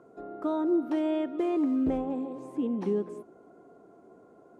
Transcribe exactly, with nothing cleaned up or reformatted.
Con về bên mẹ xin được